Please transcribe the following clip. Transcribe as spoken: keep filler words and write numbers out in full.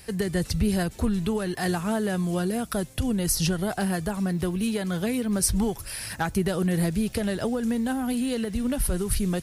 هددت بها كل دول العالم، ولاقت تونس جراءها دعما دوليا غير مسبوق. اعتداء إرهابي كان الأول من نوعه الذي ينفذ في